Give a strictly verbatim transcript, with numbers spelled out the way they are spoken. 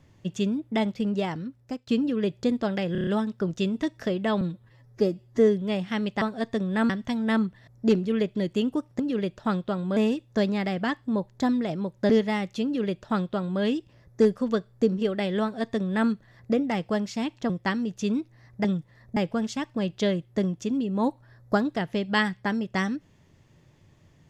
mười chín đang thuyên giảm, các chuyến du lịch trên toàn Đài Loan cũng chính thức khởi động. Kể từ ngày hai mươi tám ở tuần năm tháng năm, điểm du lịch nổi tiếng quốc tế du lịch hoàn toàn mới, tòa nhà Đài Bắc một trăm lẻ một tầng đưa ra chuyến du lịch hoàn toàn mới từ khu vực tìm hiểu Đài Loan ở tầng năm đến đài quan sát trong tám mươi chín, đằng đài quan sát ngoài trời tầng chín mươi mốt, quán cà phê ba tám mươi tám.